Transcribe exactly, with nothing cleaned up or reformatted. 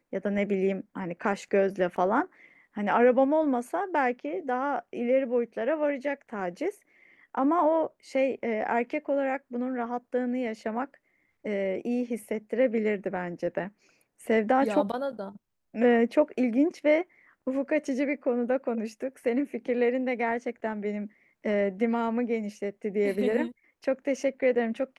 ya da ne bileyim hani kaş gözle falan. Hani arabam olmasa belki daha ileri boyutlara varacak taciz. Ama o şey e, erkek olarak bunun rahatlığını yaşamak e, iyi hissettirebilirdi bence de. Sevda, Ya çok bana da. e, çok ilginç ve ufuk açıcı bir konuda konuştuk. Senin fikirlerin de gerçekten benim e, dimağımı genişletti diyebilirim. Çok teşekkür ederim. Çok